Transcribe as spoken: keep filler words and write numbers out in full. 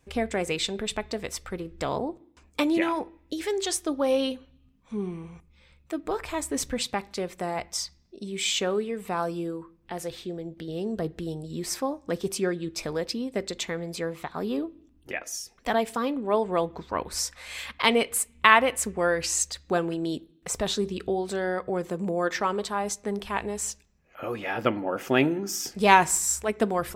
characterization perspective, it's pretty dull. And, you yeah. know, even just the way, hmm, the book has this perspective that you show your value as a human being by being useful. Like, it's your utility that determines your value. Yes. That I find real, real gross. And it's at its worst when we meet, especially the older or the more traumatized than Katniss. Oh, yeah, the Morphlings? Yes, like the Morphlings.